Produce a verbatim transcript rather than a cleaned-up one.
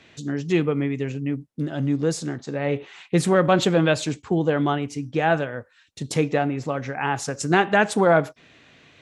listeners do, but maybe there's a new a new listener today. It's where a bunch of investors pool their money together to take down these larger assets. And that that's where I've